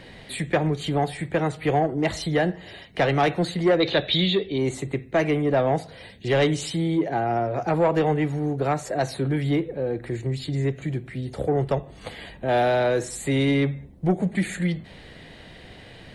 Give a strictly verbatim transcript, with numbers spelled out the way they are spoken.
Super motivant, super inspirant. Merci Yann, car il m'a réconcilié avec la pige et c'était pas gagné d'avance. J'ai réussi à avoir des rendez-vous grâce à ce levier euh, que je n'utilisais plus depuis trop longtemps. Euh, c'est beaucoup plus fluide.